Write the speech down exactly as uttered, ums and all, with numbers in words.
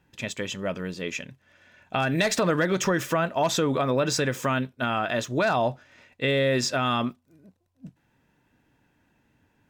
transportation reauthorization. Uh, next on the regulatory front, also on the legislative front uh, as well, is um,